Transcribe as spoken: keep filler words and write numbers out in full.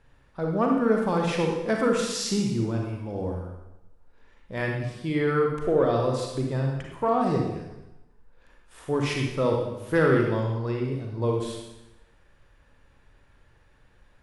I wonder if I shall ever see you any more." And here poor Alice began to cry again, for she felt very lonely and low